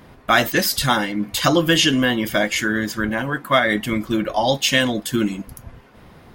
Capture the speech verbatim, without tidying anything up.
By this time, television manufacturers were now required to include all-channel tuning.